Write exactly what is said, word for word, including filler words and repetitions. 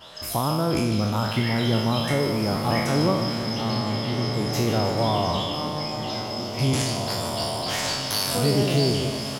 Whanau I manaki mai ia mātou I a ātaua, uh, ko tērā wā. He, very key.